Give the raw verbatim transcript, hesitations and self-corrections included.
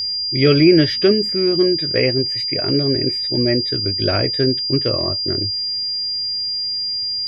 Violine stimmführend, während sich die anderen Instrumente begleitend unterordnen.